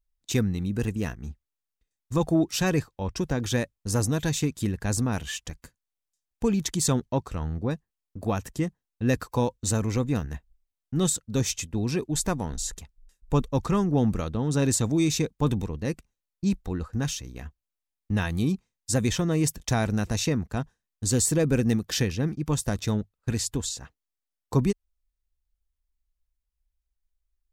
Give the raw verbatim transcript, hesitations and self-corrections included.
ciemnymi brwiami. Wokół szarych oczu także zaznacza się kilka zmarszczek. Policzki są okrągłe, gładkie, lekko zaróżowione. Nos dość duży, usta wąskie. Pod okrągłą brodą zarysowuje się podbródek i pulchna szyja. Na niej zawieszona jest czarna tasiemka ze srebrnym krzyżem i postacią Chrystusa. Kobieta